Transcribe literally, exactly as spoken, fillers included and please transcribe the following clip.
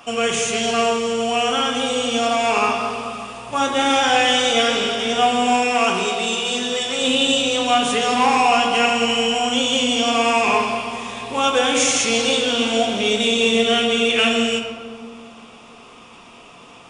مبشرا ونذيرا وداعيا إلى الله بإذنه وسراجا منيرا وبشر المؤمنين بأن